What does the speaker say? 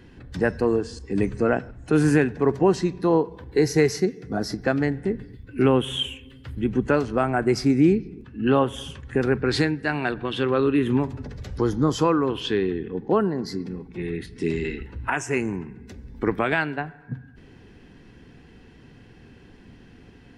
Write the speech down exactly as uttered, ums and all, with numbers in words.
ya todo es electoral. Entonces el propósito es ese, básicamente. Los diputados van a decidir, los que representan al conservadurismo pues no solo se oponen, sino que este, hacen propaganda.